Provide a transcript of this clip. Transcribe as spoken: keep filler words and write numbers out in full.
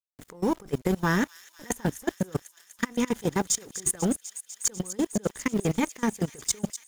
phố của tỉnh Thanh Hóa đã sản xuất được hai mươi hai phẩy năm triệu cây giống, trồng mới được hai nghìn hecta rừng tập trung